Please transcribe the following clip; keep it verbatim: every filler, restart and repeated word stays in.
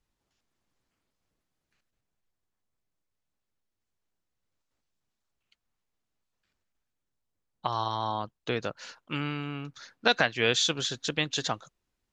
啊，对的，嗯，那感觉是不是这边职场